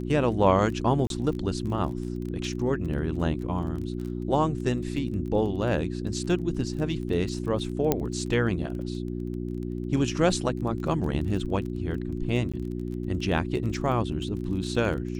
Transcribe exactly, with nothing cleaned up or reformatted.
He had a large, almost lipless mouth, extraordinary lank arms, long thin feet and bow legs, and stood with his heavy face thrust forward, staring at us. He was dressed like Montgomery and his white-haired companion, in jacket and trousers of blue serge.